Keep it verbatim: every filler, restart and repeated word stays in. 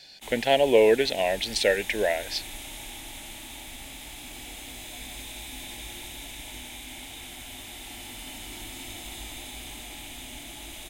Quintana lowered his arms and started to rise.